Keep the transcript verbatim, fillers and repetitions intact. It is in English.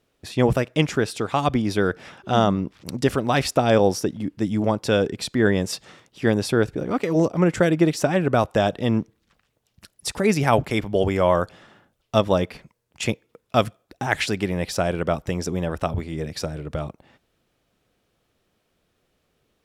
you know, with like interests or hobbies or um, different lifestyles that you that you want to experience here on this earth. Be like, okay, well, I'm going to try to get excited about that. And it's crazy how capable we are of like cha- of actually getting excited about things that we never thought we could get excited about.